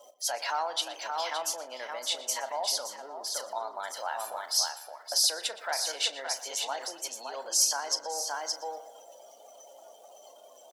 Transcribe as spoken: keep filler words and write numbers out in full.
Psychology, Psychology and counseling interventions counseling have also moved to online platforms. platforms. A search of practitioners, search of practitioners is likely to yield a sizable, sizable